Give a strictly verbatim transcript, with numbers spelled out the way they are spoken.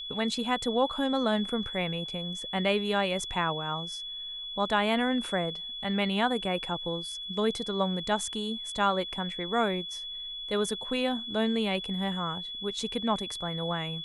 but when she had to walk home alone from prayer meetings and A V I S powwows, while Diana and Fred, and many other gay couples, loitered along the dusky, starlit country roads, there was a queer, lonely ache in her heart which she could not explain away.